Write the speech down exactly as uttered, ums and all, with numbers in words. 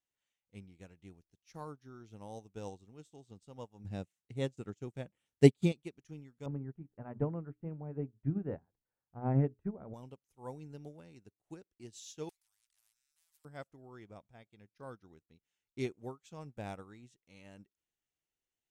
and you got to deal with the chargers and all the bells and whistles, and some of them have heads that are so fat they can't get between your gum and your teeth, and I don't understand why they do that. I had two. I wound up throwing them away. The Quip is so I never have to worry about packing a charger with me. It works on batteries, and